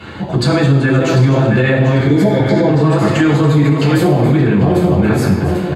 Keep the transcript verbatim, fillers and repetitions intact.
고참의 존재가 중요한데 박주영 선수 이름이 계속 언급이 되는 것 같습니다.